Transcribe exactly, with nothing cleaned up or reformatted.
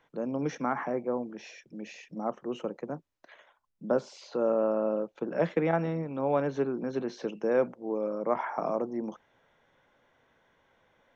لانه مش معاه حاجه ومش مش معاه فلوس ولا كده. بس آه، في الاخر يعني ان هو نزل نزل السرداب وراح اراضي